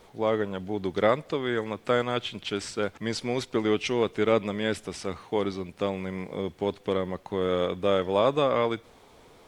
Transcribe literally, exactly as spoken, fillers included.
ulaganja budu grantovi, jer na taj način će se, mi smo uspjeli očuvati radna mjesta sa horizontalnim potporama koja daje vlada, ali